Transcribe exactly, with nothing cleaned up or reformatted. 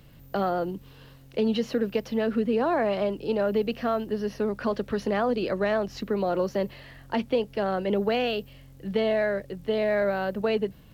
Um, and you just sort of get to know who they are, and, you know, they become, there's a sort of cult of personality around supermodels, and I think, um, in a way, they're, they're, uh, the way that